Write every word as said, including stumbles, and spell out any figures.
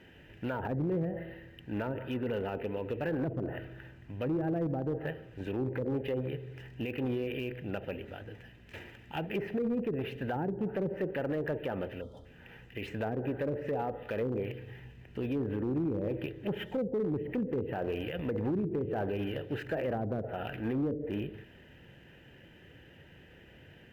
ना हज में है, ना ईद उल अज़हा के मौके पर है, नफल है। बड़ी आला इबादत है, ज़रूर करनी चाहिए, लेकिन ये एक नफल इबादत है। अब इसमें ये कि रिश्तेदार की तरफ से करने का क्या मतलब? रिश्तेदार की तरफ से आप करेंगे तो ये ज़रूरी है कि उसको कोई मुश्किल पेश आ गई है, मजबूरी पेश आ गई है, उसका इरादा था, नीयत थी,